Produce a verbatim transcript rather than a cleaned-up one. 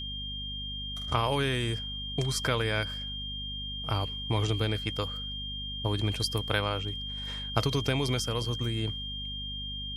a o jej úskaliach a možno benefitoch. A uvidíme, čo z toho preváži. A túto tému sme sa rozhodli